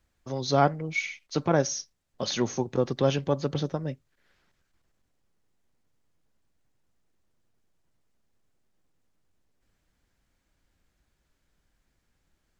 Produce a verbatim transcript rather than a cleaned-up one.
uns anos, desaparece. Ou seja, o fogo pela tatuagem pode desaparecer também.